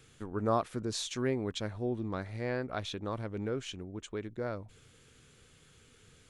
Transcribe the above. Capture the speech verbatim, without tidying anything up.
If it were not for this string which I hold in my hand, I should not have a notion of which way to go.